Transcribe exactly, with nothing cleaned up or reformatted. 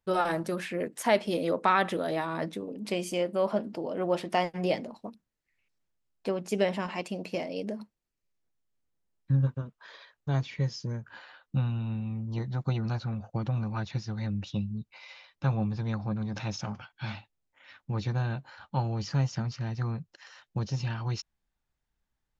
段就是菜品有八折呀，就这些都很多。如果是单点的话，就基本上还挺便宜的。那确实，嗯，有如果有那种活动的话，确实会很便宜。但我们这边活动就太少了，唉，我觉得，哦，我突然想起来就，我之前还会